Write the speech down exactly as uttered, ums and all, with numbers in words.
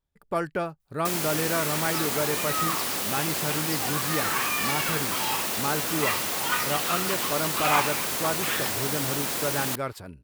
एकपल्ट रङ दलेर रमाइलो गरेपछि मानिसहरूले गुजिया, माथरी, माल्पुवा र अन्य परम्परागत स्वादिष्ट भोजनहरू प्रदान गर्छन्।